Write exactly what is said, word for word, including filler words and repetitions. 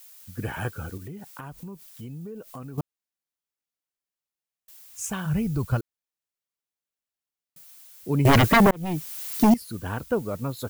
ग्राहकहरूले आफ्नो किनमेल अनुभव साह्रै दुःख उनीहरूका लागि केही सुधार त गर्न सक्छ।